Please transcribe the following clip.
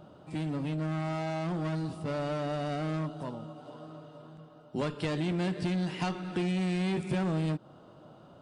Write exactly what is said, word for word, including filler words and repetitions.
في الغنى والفقر وكلمة الحق في الرضا